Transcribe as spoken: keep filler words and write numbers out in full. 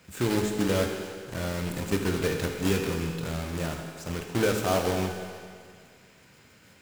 Führungsspieler ähm, entwickelt oder etabliert und ähm, ja, sammelt coole Erfahrungen.